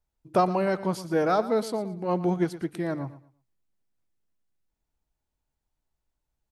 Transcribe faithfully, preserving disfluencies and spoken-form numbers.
O tamanho é considerável ou são hambúrgueres pequenos?